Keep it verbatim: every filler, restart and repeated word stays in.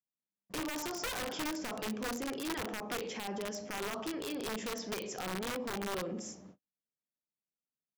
It was also accused of imposing inappropriate charges for locking in interest rates on new home loans.